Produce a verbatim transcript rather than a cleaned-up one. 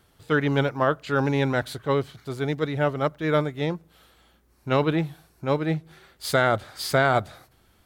thirty-minute mark, Germany and Mexico. If, does anybody have an update on the game? Nobody? Nobody? Sad, sad.